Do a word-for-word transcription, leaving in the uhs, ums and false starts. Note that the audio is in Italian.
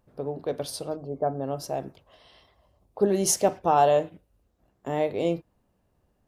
Poi comunque i personaggi cambiano sempre. Quello di scappare. Eh,